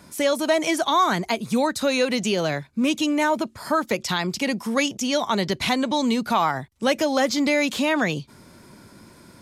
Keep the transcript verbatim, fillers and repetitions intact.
Sales event is on at your Toyota dealer, making now the perfect time to get a great deal on a dependable new car, like a legendary Camry.